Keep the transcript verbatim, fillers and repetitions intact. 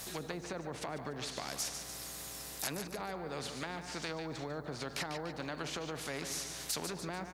what they said were five British spies. And this guy with those masks that they always wear because they're cowards and never show their face. So with this mask,